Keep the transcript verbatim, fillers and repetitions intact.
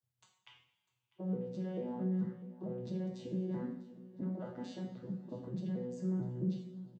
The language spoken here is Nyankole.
Omugyera omugyera kibiira nangwa kashatu k'okugira amaizi marungi.